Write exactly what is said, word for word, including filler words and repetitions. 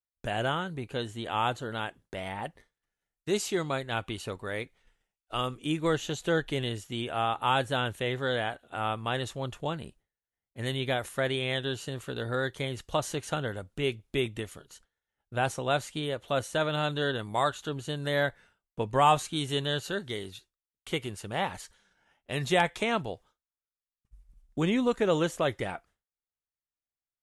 bet on because the odds are not bad. This year might not be so great. Um, Igor Shesterkin is the uh, odds-on favorite at uh, minus one twenty. And then you got Freddie Anderson for the Hurricanes, plus six hundred, a big, big difference. Vasilevsky at plus seven hundred, and Markstrom's in there. Bobrovsky's in there. Sergei's kicking some ass. And Jack Campbell. When you look at a list like that,